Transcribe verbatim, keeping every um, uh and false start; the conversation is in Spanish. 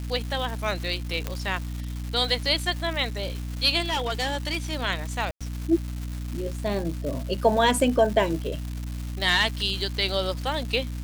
cuesta bastante, ¿oíste? O sea, donde estoy exactamente, llega el agua cada tres semanas, ¿sabes? Dios santo. ¿Y cómo hacen con tanque? Nada, aquí yo tengo dos tanques.